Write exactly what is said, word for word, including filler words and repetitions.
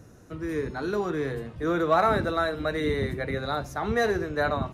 வந்து நல்ல ஒரு இது ஒரு வரம் இதெல்லாம் இது மாதிரி கிடைக்கிறதுலாம் செம்மையா இருக்குது இந்த இடம்.